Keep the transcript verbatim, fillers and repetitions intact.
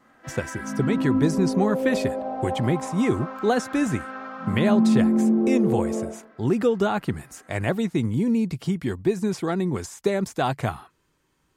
Processes to make your business more efficient, which makes you less busy. Mail checks, invoices, legal documents, and everything you need to keep your business running with Stamps dot com.